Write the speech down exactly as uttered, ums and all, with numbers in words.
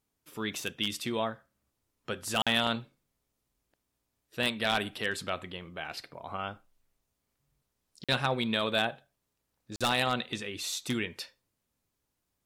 freaks that these two are. But Zion, thank God he cares about the game of basketball, huh? You know how we know that? Zion is a student